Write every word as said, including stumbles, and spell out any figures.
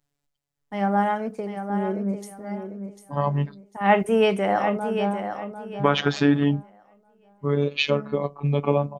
Hay Allah rahmet eylesin hepsine. Amin. Ferdi'ye de, ona da. Başka sevdiğin böyle şarkı hakkında kalan